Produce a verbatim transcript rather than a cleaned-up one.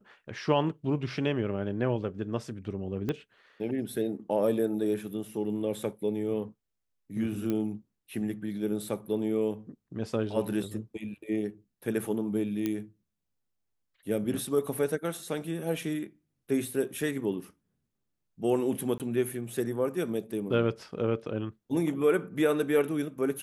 Ya şu anlık bunu düşünemiyorum. Yani ne olabilir, nasıl bir durum olabilir? Ne bileyim, senin ailende yaşadığın sorunlar saklanıyor. Hı hı. Yüzün, kimlik bilgilerin saklanıyor. Mesajların ya da. Adresin belli, telefonun belli. Ya Ya, birisi böyle kafaya takarsa sanki her şeyi değiştire şey gibi olur. Born Ultimatum diye film seri vardı ya, Matt Damon'ın. evet, evet, aynen. Onun gibi böyle bir anda bir yerde uyanıp böyle